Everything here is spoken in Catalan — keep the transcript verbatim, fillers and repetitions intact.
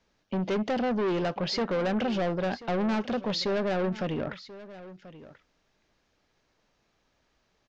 Intenta reduir l'equació que volem resoldre a una altra equació de grau inferior.